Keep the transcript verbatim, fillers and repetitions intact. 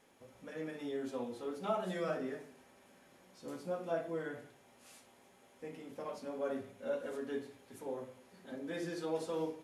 many, many years old. So it's not a new idea. So it's not like we're thinking thoughts nobody uh, ever did before. And this is also